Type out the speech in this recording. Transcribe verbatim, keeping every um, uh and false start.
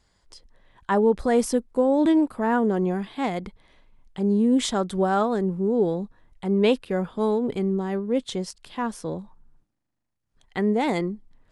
I will place a golden crown on your head, and you shall dwell and rule and make your home in my richest castle. And then